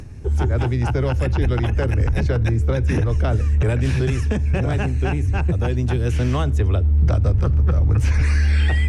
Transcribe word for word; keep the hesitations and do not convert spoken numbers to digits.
Ținea de Ministerul Afacerilor Interne și Administrației Locale. Era din turism. Numai din turism. A doua din ce... Sunt nuanțe, Vlad. Da, da, da, da, da, am înțeles.